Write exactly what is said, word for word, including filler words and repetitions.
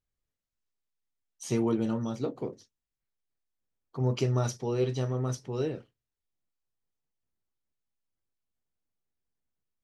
se vuelven aún más locos. Como quien más poder llama más poder.